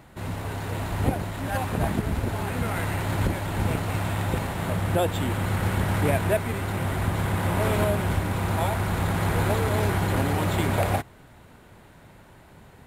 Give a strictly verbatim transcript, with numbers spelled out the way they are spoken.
The chief. Yeah, deputy chief. Only one, huh? Only one chief.